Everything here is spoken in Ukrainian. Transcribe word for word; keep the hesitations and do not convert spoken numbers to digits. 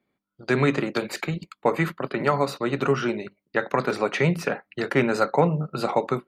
Димитрій Донський повів проти нього свої дружини, як проти злочинця, який незаконно захопив